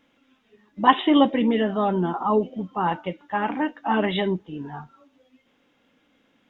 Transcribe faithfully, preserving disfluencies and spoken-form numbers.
Va ser la primera dona a ocupar aquest càrrec a Argentina.